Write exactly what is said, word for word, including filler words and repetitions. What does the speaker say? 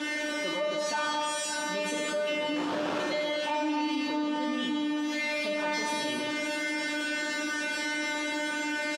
The work of stocks makes it approachable that every people, even me, can participate in.